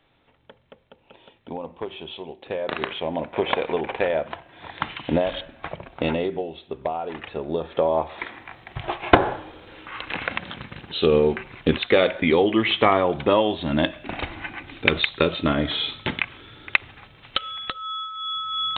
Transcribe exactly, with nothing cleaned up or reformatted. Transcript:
you want to push this little tab here. So I'm going to push that little tab, and that enables the body to lift off. So it's got the older style bells in it. That's that's nice.